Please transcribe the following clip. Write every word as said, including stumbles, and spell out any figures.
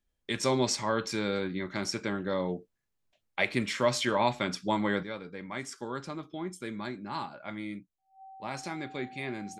it's almost hard to, you know, kind of sit there and go, I can trust your offense one way or the other. They might score a ton of points. They might not. I mean, last time they played Cannons,